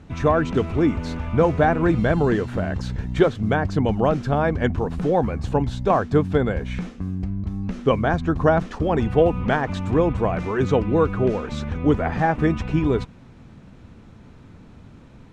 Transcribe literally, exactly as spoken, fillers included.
Charge depletes, no battery memory effects, just maximum runtime and performance from start to finish. The Mastercraft twenty volt Max drill driver is a workhorse with a half inch keyless